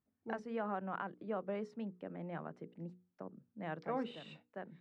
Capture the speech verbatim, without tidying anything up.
Mm. Alltså jag har nog all, jag började sminka mig när jag var typ nitton. När jag hade tagit studenten.